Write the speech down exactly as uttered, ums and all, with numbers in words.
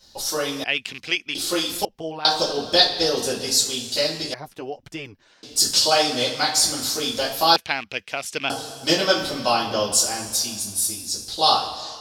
offering a completely free football app or bet builder this weekend, but you have to opt in to claim it. Maximum free bet five pounds per customer. Minimum combined odds and T's and C's apply.